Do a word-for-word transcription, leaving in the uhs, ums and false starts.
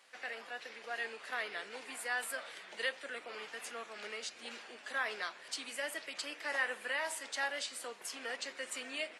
care a intrat în vigoare în Ucraina nu vizează drepturile comunităților românești din Ucraina, ci vizează pe cei care ar vrea să ceară și să obțină cetățenie